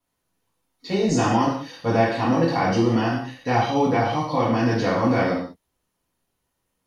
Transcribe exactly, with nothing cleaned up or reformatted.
طی این زمان و در کمال تعجب من دهها و دهها کارمند جوان در